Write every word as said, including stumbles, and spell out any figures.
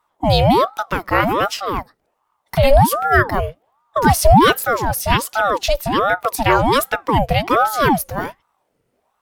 не имеет потолка на ночлег. Клянусь Богом, восемь лет служил сельским учителем и потерял место по интригам земства.